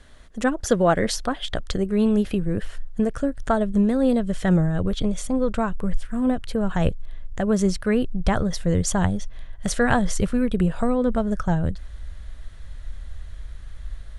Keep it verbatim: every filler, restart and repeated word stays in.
The drops of water splashed up to the green leafy roof, and the clerk thought of the million of ephemera which in a single drop were thrown up to a height that was as great, doubtless for their size, as for us if we were to be hurled above the clouds.